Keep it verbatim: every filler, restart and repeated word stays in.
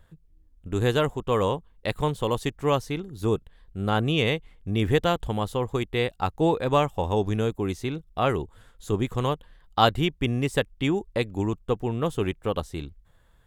দুহেজাৰ সোতৰ এখন চলচ্চিত্ৰ আছিল য'ত নানীয়ে নিভেথা থমাছৰ সৈতে আকৌ এবাৰ সহ-অভিনয় কৰিছিল আৰু ছবিখনত আধি পিনিছেট্টিও এক গুৰুত্বপূৰ্ণ চৰিত্ৰত আছিল।